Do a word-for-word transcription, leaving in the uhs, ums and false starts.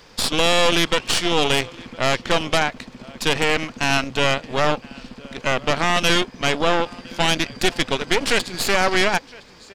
slowly but surely uh, come back to him, and uh, well, uh, Bahanu may well find it difficult. It'd be interesting to see how we react.